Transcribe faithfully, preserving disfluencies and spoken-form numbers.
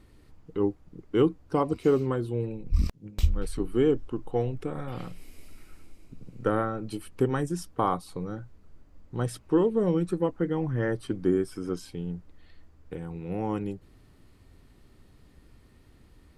Eu, eu tava querendo mais um, um S U V por conta da, de ter mais espaço, né? Mas provavelmente eu vou pegar um hatch desses assim, é um Onix.